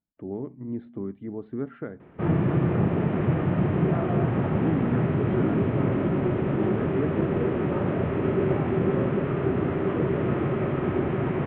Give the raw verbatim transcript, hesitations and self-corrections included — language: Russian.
то не стоит его совершать.